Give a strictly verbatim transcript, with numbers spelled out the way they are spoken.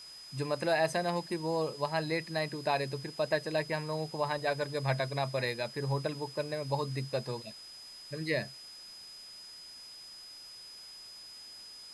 जो मतलब ऐसा ना हो कि वो वहां लेट नाइट उतारे तो फिर पता चला कि हम लोगों को वहां जाकर के भटकना पड़ेगा, फिर होटल बुक करने में बहुत दिक्कत होगा। समझे?